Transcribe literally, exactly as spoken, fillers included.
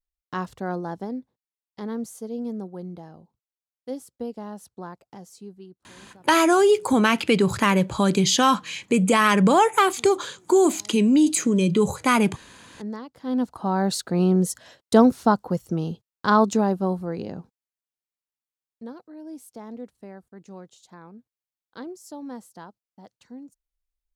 After eleven, and I'm sitting in the window. This big ass black اس یو وی برای کمک به دختر پادشاه به دربار رفت و گفت که میتونه دختر پ... And that kind of car screams, "Don't fuck with me. I'll drive over you." Not really standard fare for Georgetown. I'm so messed up that turns